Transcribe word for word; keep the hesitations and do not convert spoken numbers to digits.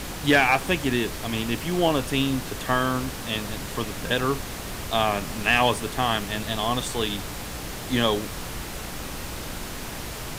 Yeah, I think it is. I mean, if you want a team to turn and, and for the better, uh, now is the time. And, and honestly, you know,